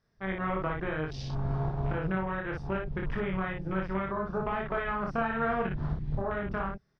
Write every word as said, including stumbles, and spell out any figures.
Lane road like this. There's nowhere to split between lanes unless you want to go into the bike lane on the side road or into